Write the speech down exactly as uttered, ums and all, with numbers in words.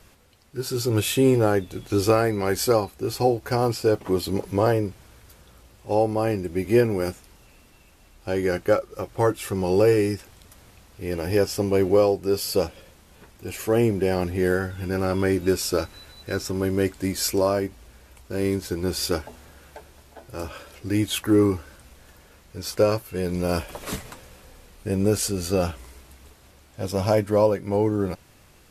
This is a machine I designed myself. This whole concept was mine, all mine to begin with. I got uh, parts from a lathe, and I had somebody weld this uh, this frame down here, and then I made this. Uh, had somebody make these slide things and this uh, uh, lead screw and stuff, and uh, then this is uh, has a hydraulic motor and